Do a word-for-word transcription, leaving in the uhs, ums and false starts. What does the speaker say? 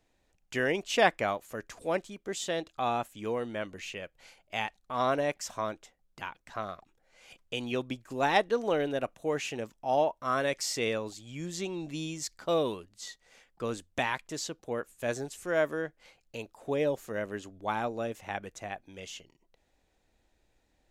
during checkout for twenty percent off your membership at onyx hunt dot com. And you'll be glad to learn that a portion of all Onyx sales using these codes goes back to support Pheasants Forever and Quail Forever's wildlife habitat mission.